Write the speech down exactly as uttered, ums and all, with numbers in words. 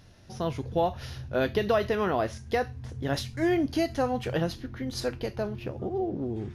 je crois. Euh, quête de item, il en reste quatre. Il reste une quête aventure. Il reste plus qu'une seule quête aventure. Oh.